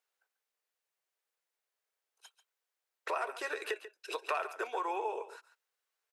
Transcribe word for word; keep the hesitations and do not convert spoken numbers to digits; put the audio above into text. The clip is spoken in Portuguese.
Claro que, ele, que ele, claro que demorou